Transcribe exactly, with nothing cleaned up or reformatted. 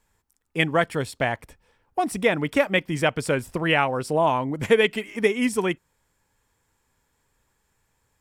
In retrospect, once again, we can't make these episodes three hours long. They could, they easily